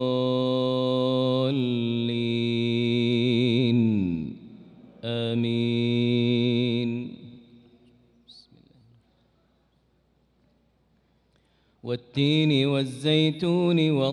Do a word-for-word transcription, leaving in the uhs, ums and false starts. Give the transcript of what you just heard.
آمين. والتين والزيتون